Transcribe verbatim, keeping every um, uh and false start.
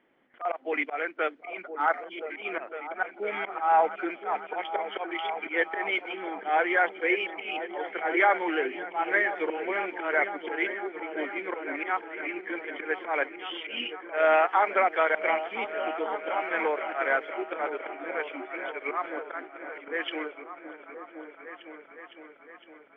sala polivalentă fiind arhiplină. Până acum au cântat toți prietenii din Ungaria, Haiti, australianul libanez român care a cucerit din România prin cântecele sale. Și uh, Andra, care a transmis tuturor doamnelor care ascultă la desfășurare și sincer la mulți ani privilegiul